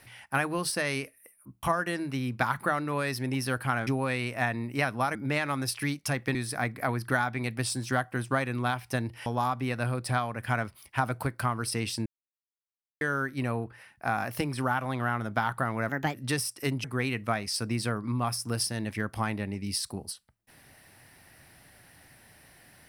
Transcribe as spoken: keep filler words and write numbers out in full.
And I will say, pardon the background noise. I mean, these are kind of joy and yeah, a lot of man on the street type news. I, I was grabbing admissions directors right and left and the lobby of the hotel to kind of have a quick conversation. Hear, you know, uh, things rattling around in the background, whatever, but just great advice. So these are must listen if you're applying to any of these schools.